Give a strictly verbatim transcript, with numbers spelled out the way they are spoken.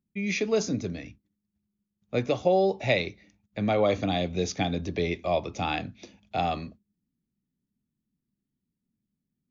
you should listen to me. Like the whole, hey, and my wife and I have this kind of debate all the time. Um,